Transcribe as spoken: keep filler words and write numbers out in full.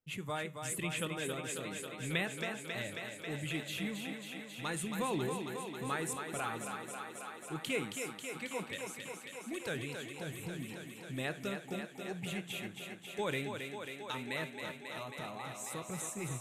A gente vai destrinchando melhor isso aí. Meta é objetivo mais um valor mais prazo. O que é isso? O que acontece? Muita gente confunde meta com objetivo. Porém, a meta ela tá lá só para servir